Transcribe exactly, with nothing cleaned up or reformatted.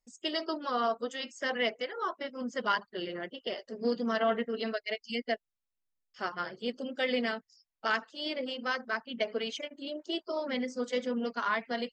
इसके लिए तुम अ, वो जो एक सर रहते हैं ना वहाँ पे, तुम उनसे बात कर लेना, ठीक है? तो वो तुम्हारा ऑडिटोरियम वगैरह क्लियर कर। हाँ हाँ, ये तुम कर लेना। बाकी रही बात बाकी डेकोरेशन टीम की, तो मैंने सोचा जो हम लोग का आर्ट वाले